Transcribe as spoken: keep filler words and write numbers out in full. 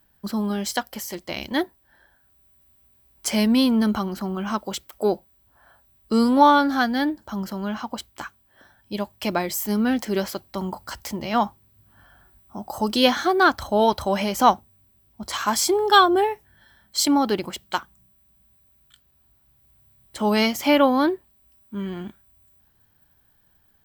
방송을 시작했을 때에는 재미있는 방송을 하고 싶고 응원하는 방송을 하고 싶다. 이렇게 말씀을 드렸었던 것 같은데요. 어, 거기에 하나 더 더해서 어, 자신감을 심어드리고 싶다. 저의 새로운 음,